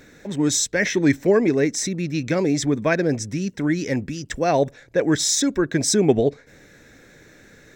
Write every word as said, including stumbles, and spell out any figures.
Was specially formulate C B D gummies with vitamins D three and B twelve that were super consumable.